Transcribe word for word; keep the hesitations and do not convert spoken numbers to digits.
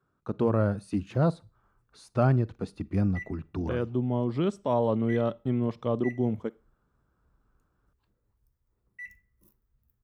которая сейчас станет постепенно Я культурой. думаю, уже стало, но я немножко о другом хотел.